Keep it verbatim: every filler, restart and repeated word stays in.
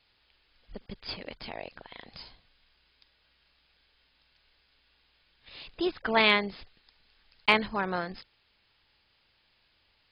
the pituitary gland. These glands and hormones